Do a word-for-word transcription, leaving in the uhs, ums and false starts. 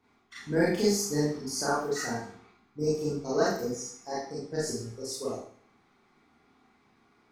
Merkys then himself resigned, making Paleckis acting president as well.